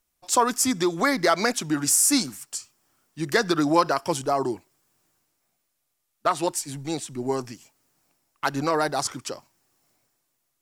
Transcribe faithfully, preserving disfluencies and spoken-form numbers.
authority the way they are meant to be received, you get the reward that comes with that role. That's what it means to be worthy. I did not write that scripture.